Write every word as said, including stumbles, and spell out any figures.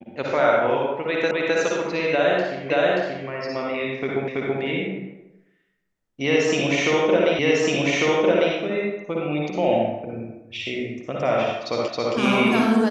Eu falei, ah, vou aproveitar, aproveitar essa oportunidade, que mais uma amiga que foi, com, foi comigo. E assim, o show pra mim, e assim, o show pra mim foi, foi muito bom. Eu achei fantástico. Só que, só que